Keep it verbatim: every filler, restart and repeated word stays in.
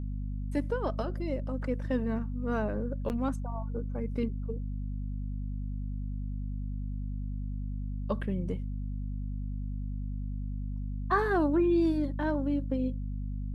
C'est tout? OK, OK, très bien. Bah, heu, au moins ça ça a été cool. Aucune idée. Ah oui! Ah oui, oui.